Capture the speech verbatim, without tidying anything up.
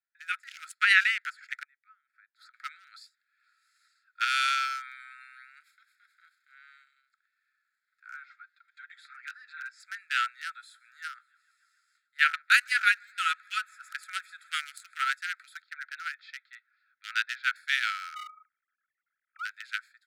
Les artistes, j'ose pas y aller parce que je les connais pas, en fait, tout simplement aussi. Euh... je vois de, de luxe, on a regardé déjà la semaine dernière de souvenirs. Il y a Anya Rani dans la prod, ça serait sûrement difficile de trouver un morceau pour la matière, mais pour ceux qui aiment le piano, allez checker. On a déjà fait... Euh... On a déjà fait tout.